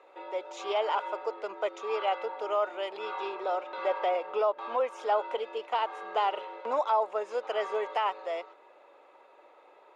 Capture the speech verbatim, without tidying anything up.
Deci el a făcut împăciuirea tuturor religiilor de pe glob. Mulți l-au criticat, dar nu au văzut rezultate.